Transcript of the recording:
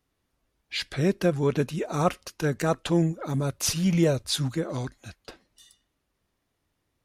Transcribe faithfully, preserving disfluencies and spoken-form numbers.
Später wurde die Art der Gattung "Amazilia" zugeordnet.